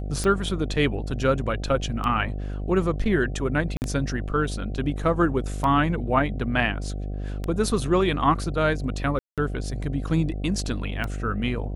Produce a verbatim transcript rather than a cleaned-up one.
The surface of the table, to judge by touch and eye, would have appeared to a nineteenth century person to be covered with fine white damask, but this was really an oxidized metallic surface and could be cleaned instantly after a meal.